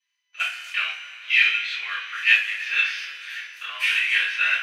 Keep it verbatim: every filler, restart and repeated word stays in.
that don't use or forget exists, then I'll show you guys that.